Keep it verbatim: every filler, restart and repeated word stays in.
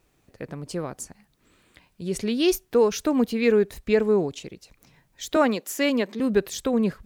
эта мотивация? Если есть, то что мотивирует в первую очередь? Что они ценят, любят, что у них